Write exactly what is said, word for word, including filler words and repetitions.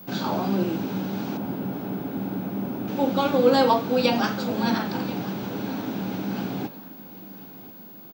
เขาว่ามึงกูก็รู้เลยว่ากูยังรักเขามากอะ